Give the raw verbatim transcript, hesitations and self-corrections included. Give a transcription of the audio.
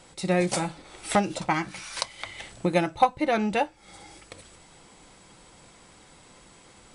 it over front to back. We're going to pop it under